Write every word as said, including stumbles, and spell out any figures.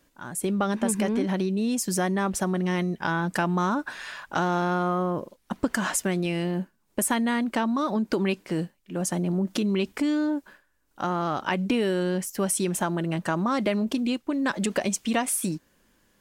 Uh, sembang atas mm-hmm. katil hari ini, Suzana bersama dengan uh, Kama. Uh, apakah sebenarnya pesanan Kama untuk mereka di luar sana? Mungkin mereka uh, ada situasi yang sama dengan Kama dan mungkin dia pun nak juga inspirasi